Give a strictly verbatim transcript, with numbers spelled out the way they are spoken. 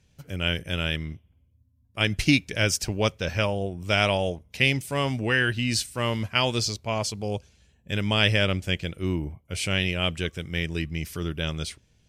and I and I'm I'm piqued as to what the hell that all came from, where he's from, how this is possible. And in my head, I'm thinking, ooh, a shiny object that may lead me further down this